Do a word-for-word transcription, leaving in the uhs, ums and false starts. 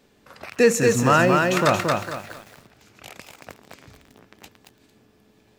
This is my truck.